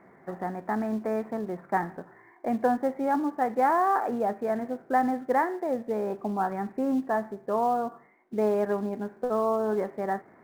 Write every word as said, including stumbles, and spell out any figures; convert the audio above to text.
o sea, netamente es el descanso. Entonces íbamos allá y hacían esos planes grandes de como habían fincas y todo, de reunirnos todos, de hacer